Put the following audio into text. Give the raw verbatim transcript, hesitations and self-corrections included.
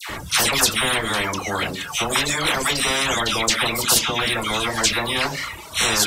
I think it's very, very important. What we do every day at our Joint Training Facility in Northern Virginia is